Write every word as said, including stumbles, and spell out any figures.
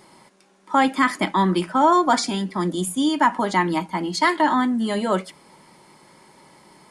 پایتخت امریکا واشنگتن دی سی و پرجمعیت ترین شهر آن نیویورک